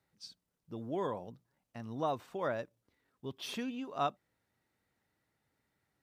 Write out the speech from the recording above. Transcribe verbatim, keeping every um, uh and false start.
the world and love for it will chew you up